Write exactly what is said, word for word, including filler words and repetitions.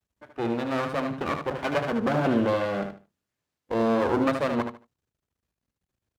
ان انا مثلا ممكن اكتر حاجه احبها ال- آه، اقول مثلا